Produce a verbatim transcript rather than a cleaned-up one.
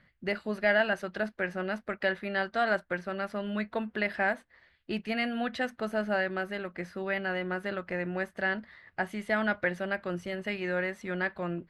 de juzgar a las otras personas, porque al final todas las personas son muy complejas y tienen muchas cosas además de lo que suben, además de lo que demuestran, así sea una persona con cien seguidores y una con